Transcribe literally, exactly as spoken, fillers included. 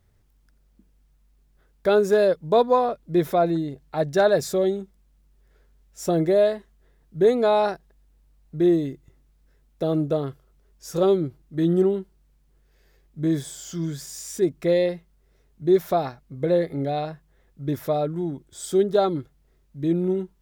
Kanzɛ bɔbɔ be fali ajálɛ sɔ́ny saŋgɛ ɓé ŋá ɓe tandam sram benyuŋ besusékɛ́ ɓé fa brɛ́ ŋgá ɓe falu sonjam ɓé nú.